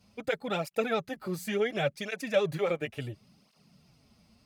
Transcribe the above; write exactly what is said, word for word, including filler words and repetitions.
ମୁଁ ତାକୁ ରାସ୍ତାରେ ଅତି ଖୁସି ହୋଇ ନାଚି ନାଚି ଯାଉଥିବାର ଦେଖିଲି।